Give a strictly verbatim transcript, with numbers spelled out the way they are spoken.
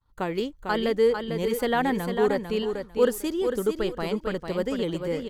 கழி அல்லது நெரிசலான நங்கூரத்தில் ஒரு சிறிய துடுப்பைப் பயன்படுத்துவது எளிது.